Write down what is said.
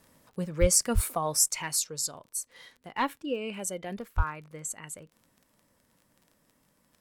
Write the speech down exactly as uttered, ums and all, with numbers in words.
with risk of false test results. The F D A has identified this as a